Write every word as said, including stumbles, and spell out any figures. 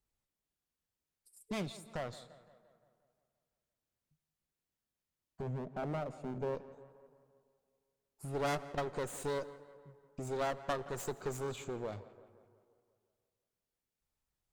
Fiş, taş. Hı hı. Ama şimdi Ziraat Bankası, Ziraat Bankası Kızıl Şube.